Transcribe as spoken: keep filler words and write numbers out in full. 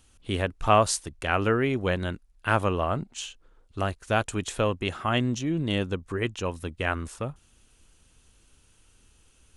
He had passed the gallery when an avalanche, like that which fell behind you near the bridge of the Ganther,